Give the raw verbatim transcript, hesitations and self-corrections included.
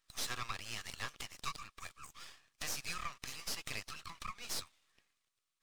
acusar a María delante de todo el pueblo, decidió romper en secreto el compromiso.